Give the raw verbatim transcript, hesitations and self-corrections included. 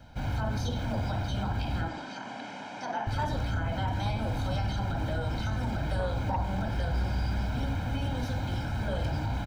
ความคิดหนูเหมือนที่หมอแนะนำค่ะแต่แบบถ้าสุดท้ายแบบแม่หนูเขายังทำเหมือนเดิมทักหนูเหมือนเดิมบอกหนูเหมือนเดิมไม่ไม่รู้สึกดีขึ้นเลย